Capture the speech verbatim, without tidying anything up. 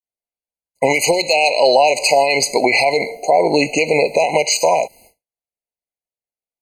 And we've heard that a lot of times, but we haven't probably given it that much thought.